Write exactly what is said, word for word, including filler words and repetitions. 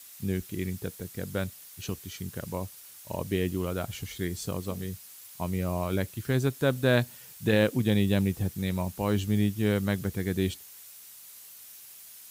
nők érintettek ebben, és ott is inkább a, a bélgyulladásos része az, ami, ami a legkifejezettebb, de, de ugyanígy említhetném a pajzsmirigy megbetegedést,